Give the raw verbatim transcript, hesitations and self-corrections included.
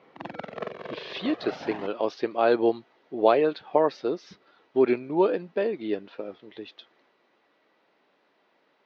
Die vierte Single aus dem Album "Wild Horses" wurde nur in Belgien veröffentlicht.